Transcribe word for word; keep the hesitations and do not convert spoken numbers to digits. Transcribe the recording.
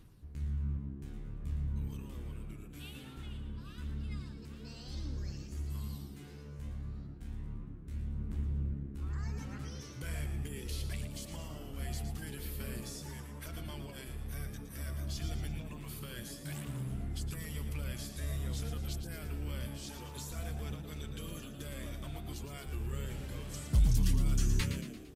What do I want to do today? Bad bitch, small waist, pretty face. Having my way, having, having. She let me know on the face. Stay in your place, stay in your shut up and stay out the way. Decided what I'm gonna do today. I'ma go ride the rain. I'ma go ride the rain.